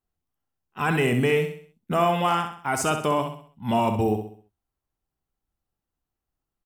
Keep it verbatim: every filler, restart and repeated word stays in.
a na-eme n'ọnwa asatọ ma ọ bụ